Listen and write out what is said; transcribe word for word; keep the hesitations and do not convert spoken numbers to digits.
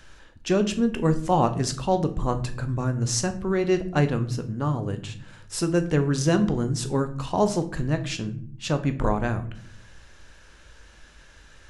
Judgment or thought is called upon to combine the separated items of knowledge so that their resemblance or causal connection shall be brought out.